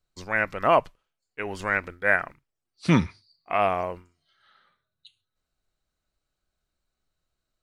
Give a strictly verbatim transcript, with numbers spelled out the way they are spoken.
was ramping up, it was ramping down. Hmm. Um.